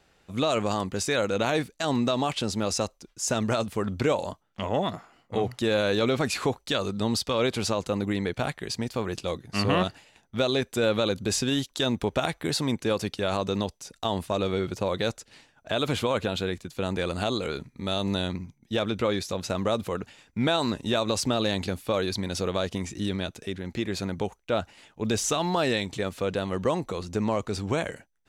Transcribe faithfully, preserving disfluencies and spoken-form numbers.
Jävlar vad han presterade. Det här är enda matchen som jag har sett Sam Bradford bra. Jaha. Och eh, jag blev faktiskt chockad. De spör ju trots allt ändå Green Bay Packers, mitt favoritlag. Mm-hmm. Så väldigt, väldigt besviken på Packers som inte jag tycker jag hade något anfall överhuvudtaget. Eller försvar kanske riktigt för den delen heller. Men eh, jävligt bra just av Sam Bradford. Men jävla smäll egentligen för just Minnesota Vikings i och med att Adrian Peterson är borta. Och detsamma egentligen för Denver Broncos, DeMarcus Ware.